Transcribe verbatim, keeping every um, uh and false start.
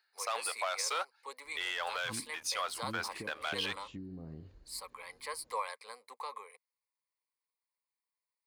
Simple de faire ça. Et on a vu l'édition azul parce que c'était magique.